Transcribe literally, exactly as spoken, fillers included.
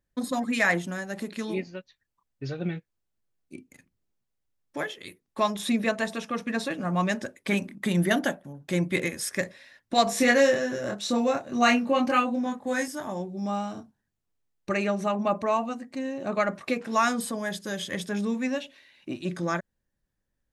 Não são reais, não é? Da que aquilo. Exato. Exatamente. Pois, e quando se inventa estas conspirações, normalmente quem, quem inventa, quem, pe- se ca- pode ser eh, a pessoa lá encontra alguma coisa, alguma, para eles alguma prova de que. Agora, porque é que lançam estas, estas dúvidas? E, e claro.